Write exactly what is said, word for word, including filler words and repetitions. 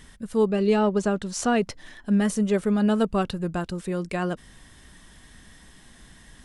Before Belial was out of sight, a messenger from another part of the battlefield galloped